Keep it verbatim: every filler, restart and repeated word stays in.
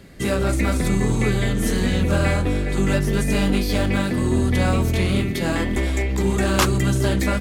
Ja, was machst du im Silber? Du rappst bisher nicht einmal gut auf dem Takt. Bruder, du bist einfach